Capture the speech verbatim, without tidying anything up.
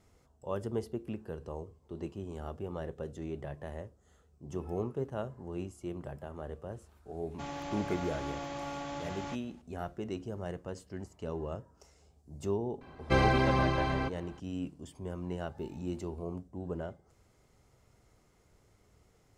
और जब मैं इस पर क्लिक करता हूँ तो देखिए यहाँ भी हमारे पास जो ये डाटा है जो होम पे था वही सेम डाटा हमारे पास होम टू पे भी आ गया। यानी कि यहाँ पे देखिए हमारे पास स्टूडेंट्स क्या हुआ, जो होम का डाटा है यानी कि उसमें हमने यहाँ पे ये जो होम टू बना